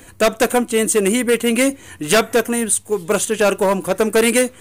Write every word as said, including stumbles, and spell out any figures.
तब तक हम चैन से नहीं बैठेंगे जब तक नहीं इसको भ्रष्टाचार को हम खत्म करेंगे।